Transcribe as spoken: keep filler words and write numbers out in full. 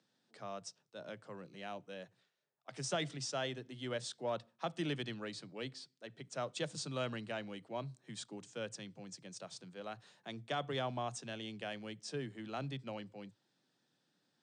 cards that are currently out there. I can safely say that the U S squad have delivered in recent weeks. They picked out Jefferson Lerma in game week one, who scored thirteen points against Aston Villa, and Gabriel Martinelli in game week two, who landed nine points.